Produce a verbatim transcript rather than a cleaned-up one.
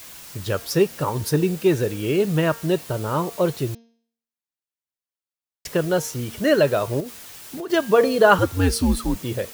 जब से काउंसलिंग के ज़रिए मैं अपने तनाव और चिंता करना सीखने लगा हूँ, मुझे बड़ी राहत महसूस होती है।